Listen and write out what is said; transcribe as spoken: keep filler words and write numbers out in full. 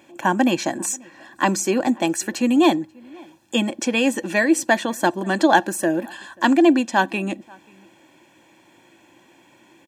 combinations. I'm Sue, and thanks for tuning in. In today's very special supplemental episode, I'm going to be talking